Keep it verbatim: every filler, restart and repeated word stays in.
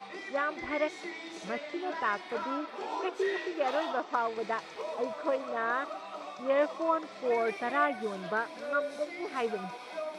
ꯌꯥꯝ ꯐꯔꯦ ꯃꯁꯤꯅ ꯇꯥꯛꯄꯗꯤ ꯆꯍꯤ ꯑꯁꯤꯒꯤ ꯑꯔꯣꯏꯕ ꯐꯥꯎꯕꯗ ꯑꯩꯈꯣꯏꯅ ꯏꯌꯔꯐꯣꯟ ꯀꯣꯔ ꯇꯔꯥ ꯌꯣꯟꯕ ꯉꯝꯒꯅꯤ ꯍꯥꯏꯕꯅꯤ꯫